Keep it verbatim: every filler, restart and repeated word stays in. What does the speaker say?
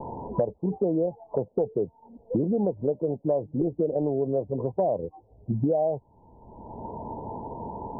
maar voertuie gestop het. Hierdie mislukking plaas leefteen inwoners in gevaar. Die